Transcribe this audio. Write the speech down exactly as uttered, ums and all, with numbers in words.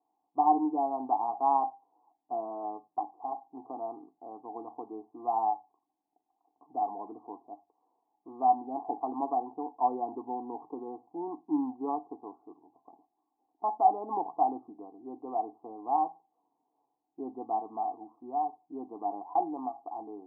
برمیگردن به عقب، بکست میکنن به قول خودش و در مقابل فورکست و میگن خب حالا ما برای اینکه آینده به اون نقطه برسیم اینجا چطور شروع بکنیم. پس دلایل مختلفی داره، یه عده برای ثروت، یه عده برای معروفیت، یه عده برای حل مسئله